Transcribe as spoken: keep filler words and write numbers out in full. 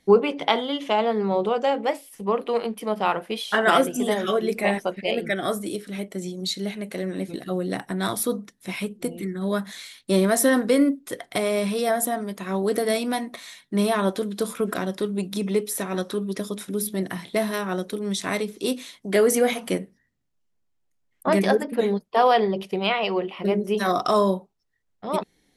وبتقلل فعلا الموضوع ده، بس برضو انتي ما تعرفيش انا بعد قصدي كده هقول لك، انا هيحصل فيها هفهمك ايه. انا قصدي ايه في الحته دي، مش اللي احنا اتكلمنا عليه في الاول، لا انا اقصد في حته ان هو يعني مثلا بنت آه هي مثلا متعوده دايما ان هي على طول بتخرج، على طول بتجيب لبس، على طول بتاخد فلوس من اهلها، على طول مش عارف ايه. جوزي واحد كده. اه انتي جوزي قصدك في واحد المستوى الاجتماعي في والحاجات دي. المستوى اه. اه